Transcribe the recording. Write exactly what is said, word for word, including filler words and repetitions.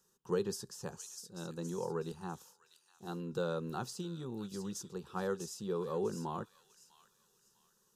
greater success uh, than you already have. And um, I've seen you, you recently hired a C O O in March.